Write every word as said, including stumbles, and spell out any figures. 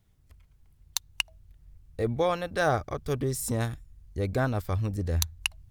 Ebɔ no da a ɔtɔ do esia yɛ Ghana fahodzi da.